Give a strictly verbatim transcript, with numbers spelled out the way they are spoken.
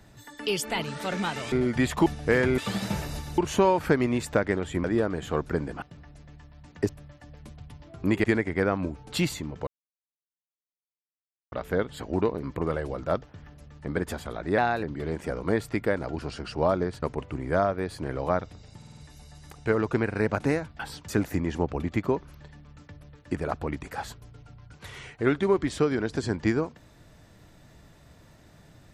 Estar informado. El discurso, el discurso feminista que nos invadía me sorprende más. Es, ni que tiene que queda muchísimo por hacer, seguro, en pro de la igualdad, en brecha salarial, en violencia doméstica, en abusos sexuales, en oportunidades, en el hogar. Pero lo que me repatea es el cinismo político y de las políticas. El último episodio en este sentido